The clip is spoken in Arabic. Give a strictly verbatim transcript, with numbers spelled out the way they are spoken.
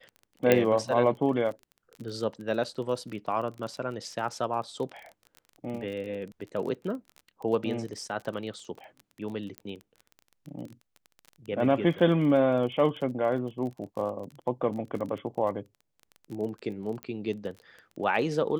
آه، ايوه على مثلا طول يعني. بالظبط ذا لاست اوف اس بيتعرض مثلا الساعة سبعة الصبح ب... مم. بتوقيتنا، هو مم. بينزل الساعة تمانية الصبح يوم الاثنين. مم. جامد انا في جدا. فيلم آه، شوشنج عايز اشوفه، فبفكر ممكن ابقى اشوفه عليه. ممكن ممكن جدا. وعايز اقول